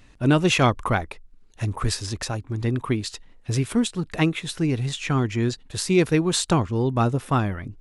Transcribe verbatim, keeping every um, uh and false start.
Another sharp crack, and Chris's excitement increased as he first looked anxiously at his charges to see if they were startled by the firing.